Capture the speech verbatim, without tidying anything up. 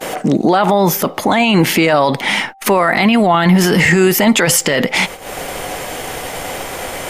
levels the playing field for anyone who's who's interested.